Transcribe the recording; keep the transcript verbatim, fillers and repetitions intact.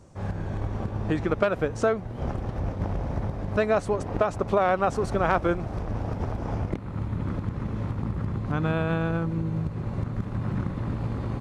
he's going to benefit. So I think that's what's that's the plan. That's what's going to happen. And um,